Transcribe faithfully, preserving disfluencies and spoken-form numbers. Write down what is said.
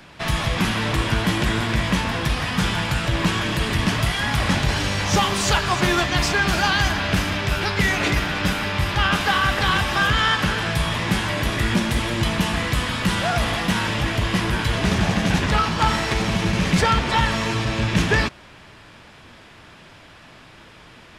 Some sucker be the next in line. They'll get hit. Not, not, not mine. Jump up, jump down.